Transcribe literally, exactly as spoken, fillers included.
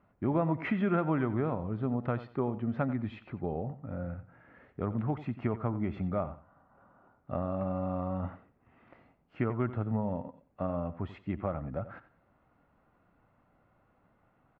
요거 한번 퀴즈를 해보려고요. 그래서 뭐 다시 또 좀 상기도 시키고, 예. 여러분 혹시 기억하고 계신가? 아, 기억을 더듬어 아, 보시기 바랍니다.